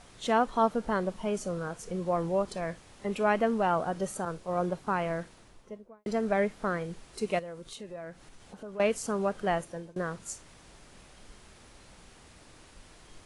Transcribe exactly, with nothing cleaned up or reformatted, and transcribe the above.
Shell half a pound of hazelnuts in warm water, and dry them well at the sun or on the fire. Then grind them very fine, together with sugar, of a weight somewhat less than the nuts.